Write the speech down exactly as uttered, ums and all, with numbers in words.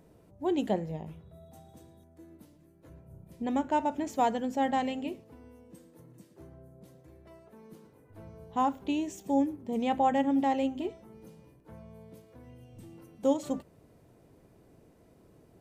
वो निकल जाए। नमक आप अपने स्वाद अनुसार डालेंगे। हाफ टी स्पून धनिया पाउडर हम डालेंगे। दो